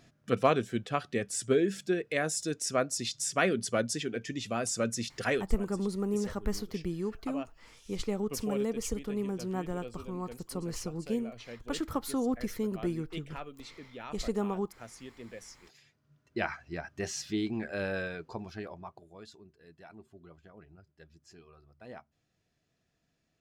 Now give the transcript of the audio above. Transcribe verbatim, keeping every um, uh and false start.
was war das für ein Tag? Der zwölfter erster zweitausendzweiundzwanzig und natürlich war es עשרים דרייעשרה. אתם גם מוזמנים לחפש אותי ביוטיוב. יש לי ערוץ מלא בסרטונים על תזונה דלת פחמימות וצום לסירוגין. פשוט חפשו רותי פינק ביוטיוב. יש לי גם ערוץ... Ja, ja, deswegen äh, kommen wahrscheinlich auch Marco Reus und äh, der andere Vogel, wahrscheinlich auch nicht, ne? Der Witzel oder so. Naja.